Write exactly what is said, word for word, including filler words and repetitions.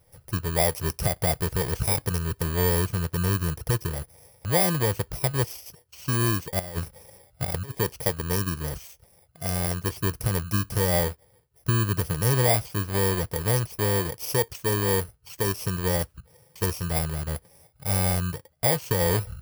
People largely kept up with what was happening with the wars and with the Navy in particular. One was a published series of um, booklets called the Navy List, and this would kind of detail who the different naval officers were, what their ranks were, what ships they were stationed with, stationed on rather, and also